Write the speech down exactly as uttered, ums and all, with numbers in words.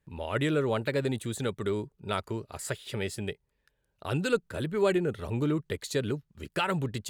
Modular వంటగదిని చూసినప్పుడు నాకు అసహ్యమేసింది. అందులో కలిపి వాడిన రంగులు, టెక్స్చర్లు వికారం పుట్టించాయి.